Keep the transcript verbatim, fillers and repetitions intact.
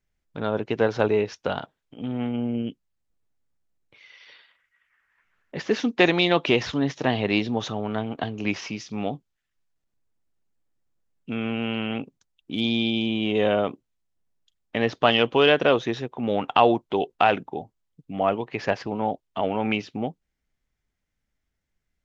Bueno, a ver qué tal sale esta. Mm, este es un término que es un extranjerismo, o sea, un an- anglicismo. Mm, y eh, en español podría traducirse como un auto algo, como algo que se hace uno a uno mismo.